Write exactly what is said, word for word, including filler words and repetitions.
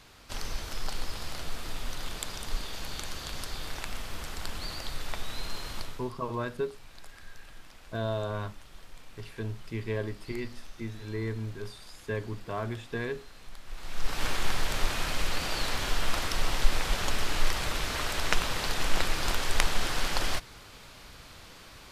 Hocharbeitet. Äh, ich finde, die Realität, die sie leben, ist sehr gut dargestellt.